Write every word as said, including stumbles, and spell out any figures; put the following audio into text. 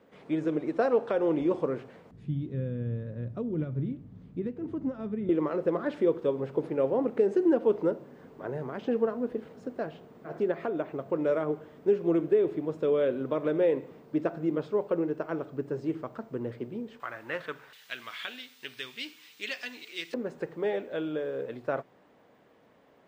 يلزم الإطار القانوني يخرج في أول أبريل. إذا كان فتنا أبريل معناتها ما عادش في أكتوبر، مش كون في نوفمبر، كان زدنا فتنا معناها ما عادش نجموا نعملوا في ألفين وستة عشر. أعطينا حل، احنا قلنا راهو نجموا نبداو في مستوى البرلمان بتقديم مشروع قانوني يتعلق بالتسجيل فقط بالناخبين، شوف على الناخب المحلي نبداو به إلى أن يتم استكمال الإطار.